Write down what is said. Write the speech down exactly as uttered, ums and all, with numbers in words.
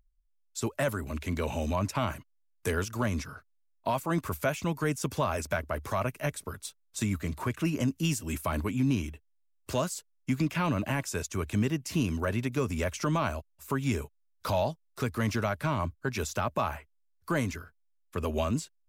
so everyone can go home on time. There's Grainger, offering professional-grade supplies backed by product experts so you can quickly and easily find what you need. Plus, you can count on access to a committed team ready to go the extra mile for you. Call, click Grainger dot com, or just stop by. Grainger, for the ones